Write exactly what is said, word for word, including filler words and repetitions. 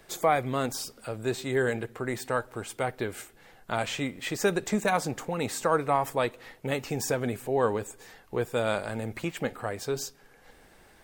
five months of this year into pretty stark perspective. Uh, she she said that two thousand twenty started off like nineteen seventy-four with with uh, an impeachment crisis.